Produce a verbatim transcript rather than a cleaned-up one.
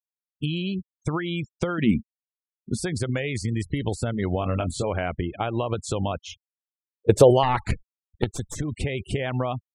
E three thirty. This thing's amazing. These people send me one, and I'm so happy. I love it so much. It's a lock. It's a two K camera.